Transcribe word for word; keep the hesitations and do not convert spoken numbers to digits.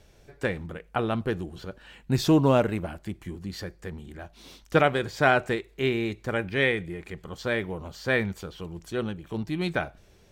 settembre a Lampedusa ne sono arrivati più di settemila. Traversate e tragedie che proseguono senza soluzione di continuità,